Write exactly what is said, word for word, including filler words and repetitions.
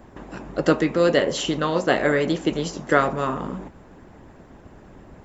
the people that she knows like already finished the drama